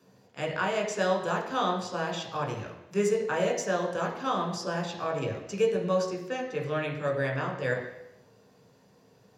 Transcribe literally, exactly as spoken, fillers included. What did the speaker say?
at ixl.com slash audio. Visit ixl.com slash audio to get the most effective learning program out there